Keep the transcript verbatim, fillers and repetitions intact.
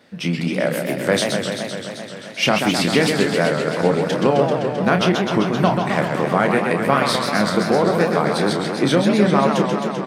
G D F Investment. Shafi suggested that, according to law, Najib could not have provided advice as the Board of Advisors is only allowed to